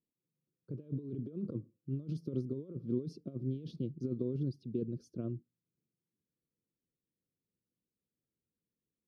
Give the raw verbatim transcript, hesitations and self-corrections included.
Когда я был ребенком, множество разговоров велось о внешней задолженности бедных стран.